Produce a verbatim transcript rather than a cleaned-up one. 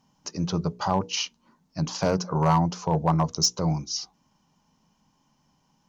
into the pouch and felt around for one of the stones.